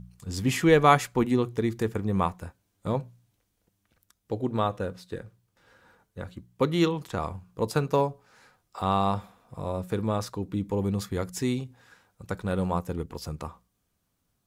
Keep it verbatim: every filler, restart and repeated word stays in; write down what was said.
zvyšuje váš podíl, který v té firmě máte. Jo? Pokud máte prostě nějaký podíl, třeba procento, a firma skoupí polovinu svých akcí, tak najednou máte dvě procenta.